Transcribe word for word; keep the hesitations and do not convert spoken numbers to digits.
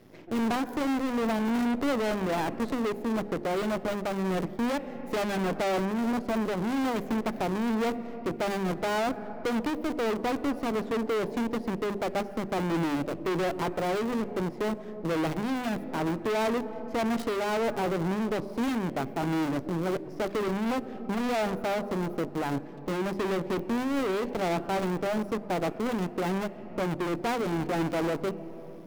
En base al relevamiento donde a aquellos vecinos que todavía no cuentan energía, se han anotado al mismo, son dos mil novecientas familias que están anotadas. Con que fotovoltaico se ha resuelto doscientas cincuenta casos hasta el momento, pero a través de la extensión de las líneas habituales ya hemos llegado a dos mil doscientas familias, o sea que venimos muy avanzados en ese plan. Tenemos el objetivo de trabajar entonces para que en este año completar en cuanto a lo que